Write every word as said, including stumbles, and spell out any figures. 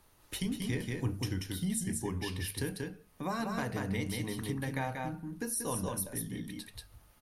Pinke und türkise Buntstifte waren bei den Mädchen im Kindergarten besonders beliebt.